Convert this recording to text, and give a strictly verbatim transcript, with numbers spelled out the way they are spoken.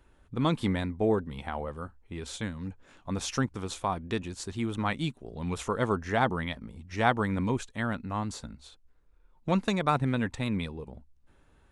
The monkey man bored me, however. He assumed, on the strength of his five digits, that he was my equal and was forever jabbering at me, jabbering the most errant nonsense. One thing about him entertained me a little.